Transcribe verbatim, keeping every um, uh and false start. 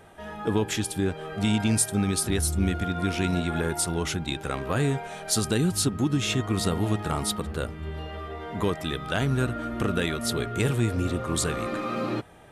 В обществе, где единственными средствами передвижения являются лошади и трамваи, создается будущее грузового транспорта. Готлиб Даймлер продает свой первый в мире грузовик.